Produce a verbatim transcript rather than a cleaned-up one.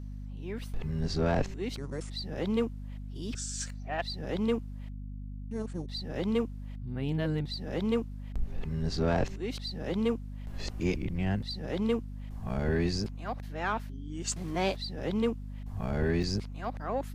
Here's so I wish you were so new. He's so new. You're so new. Mina lim so new. So I wish so new. Stadion so new. Or is it? You're fair. Is the net so new. Or is it? You're